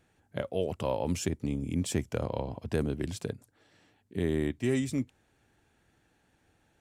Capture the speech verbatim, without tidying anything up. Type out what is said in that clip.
af ordre, omsætning, indtægter og, og dermed velstand. Øh, det har I sådan